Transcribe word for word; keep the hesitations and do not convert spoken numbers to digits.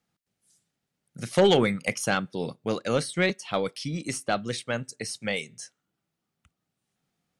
The following example will illustrate how a key establishment is made.